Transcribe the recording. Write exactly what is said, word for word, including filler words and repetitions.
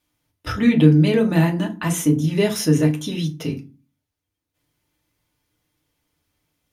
Plus de mélomanes à ces diverses activités.